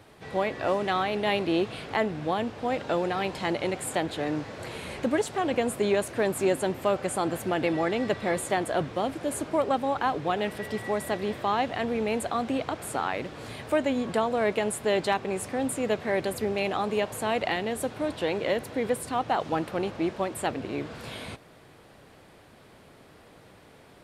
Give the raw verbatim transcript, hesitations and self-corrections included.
point oh nine ninety and one point oh nine ten in extension. The British pound against the U S currency is in focus on this Monday morning. The pair stands above the support level at one fifty-four seventy-five and remains on the upside. For the dollar against the Japanese currency, the pair does remain on the upside and is approaching its previous top at one twenty-three point seventy.